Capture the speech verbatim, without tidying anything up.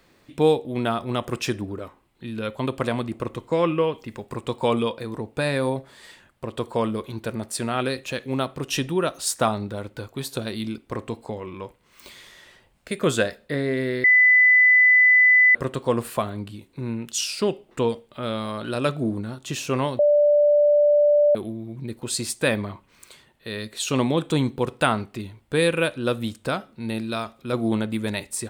tipo una, una procedura. Il, quando parliamo di protocollo, tipo protocollo europeo, protocollo internazionale, c'è una procedura standard. Questo è il protocollo. Che cos'è? È il protocollo fanghi. Sotto uh, la laguna ci sono un ecosistema eh, che sono molto importanti per la vita nella laguna di Venezia.